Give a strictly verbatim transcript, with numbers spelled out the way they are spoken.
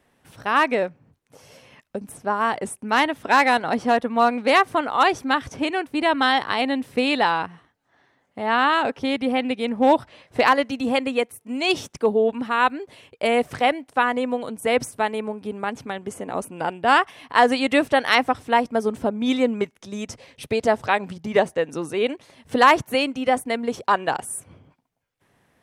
Frage. Und zwar ist meine Frage an euch heute Morgen, wer von euch macht hin und wieder mal einen Fehler? Ja, okay, die Hände gehen hoch. Für alle, die die Hände jetzt nicht gehoben haben, äh, Fremdwahrnehmung und Selbstwahrnehmung gehen manchmal ein bisschen auseinander. Also ihr dürft dann einfach vielleicht mal so ein Familienmitglied später fragen, wie die das denn so sehen. Vielleicht sehen die das nämlich anders.